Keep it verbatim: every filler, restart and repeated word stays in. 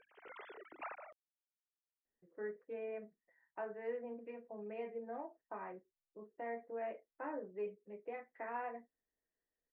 Porque às vezes a gente fica com medo e não faz. O certo é fazer, meter a cara